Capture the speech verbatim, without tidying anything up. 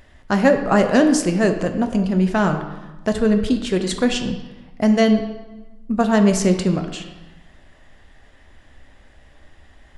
I hope, I earnestly hope that nothing can be found that will impeach your discretion, and then, but I may say too much.